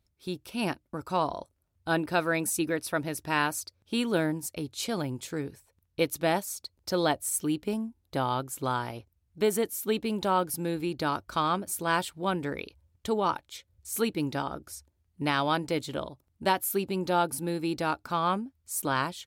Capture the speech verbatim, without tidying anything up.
He can't recall. Uncovering secrets from his past, he learns a chilling truth. It's best to let sleeping dogs lie. Visit sleepingdogsmovie.com slash Wondery to watch Sleeping Dogs, now on digital. That's sleepingdogsmovie.com slash